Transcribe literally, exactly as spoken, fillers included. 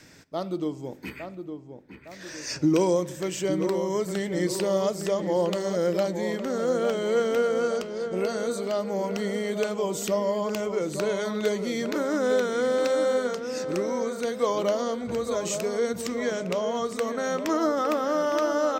بند دوم بند دوم لطفش امروزی نیست از زمان قدیمه، رزقم امیده و صاحب زندگیمه، روزگارم گذشته توی ناز و نعمت،